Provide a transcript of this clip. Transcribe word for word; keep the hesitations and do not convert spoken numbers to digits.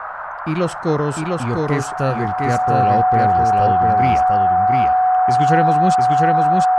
y los coros y los y orquesta del Teatro de la Ópera del Estado de Hungría. Escucharemos música, escucharemos música.